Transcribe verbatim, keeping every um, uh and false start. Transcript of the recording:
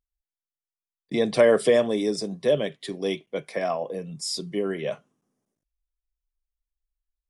The entire family is endemic to Lake Baikal in Siberia.